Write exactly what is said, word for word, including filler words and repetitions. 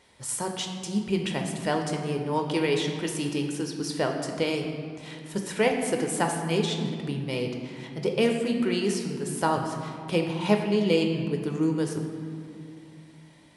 Such deep interest felt in the inauguration proceedings as was felt today, for threats of assassination had been made, and every breeze from the south came heavily laden with the rumours of